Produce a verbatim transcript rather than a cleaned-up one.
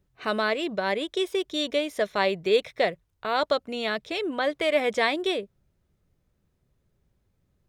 हमारी बारीकी से की गई सफाई देखकर आप अपनी आँखें मलते रह जाएंगे।